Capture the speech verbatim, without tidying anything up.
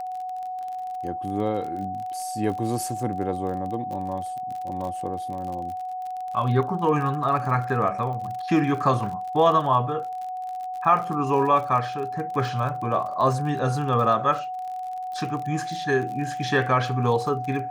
Yakuza Yakuza sıfır biraz oynadım. Ondan ondan sonrasını oynamadım. Abi Yakuza oyununun ana karakteri var, tamam mı? Kiryu Kazuma. Bu adam abi her türlü zorluğa karşı tek başına böyle azmi azimle beraber çıkıp yüz kişi yüz kişiye karşı bile olsa girip